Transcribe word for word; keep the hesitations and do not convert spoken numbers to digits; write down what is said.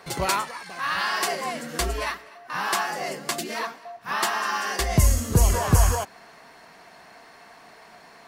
Hallelujah, hallelujah, hallelujah.